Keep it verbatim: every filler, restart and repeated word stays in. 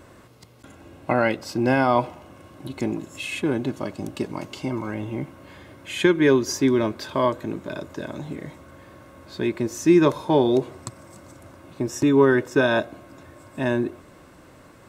Alright, so now you can should, if I can get my camera in here, should be able to see what I'm talking about down here. So you can see the hole, you can see where it's at, and